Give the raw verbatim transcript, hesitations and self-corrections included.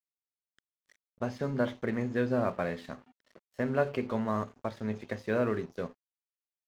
Va ser un dels primers déus a aparèixer, sembla que com a personificació de l'horitzó.